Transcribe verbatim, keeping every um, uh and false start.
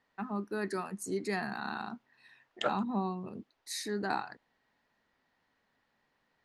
然后各种急诊啊，然后吃的。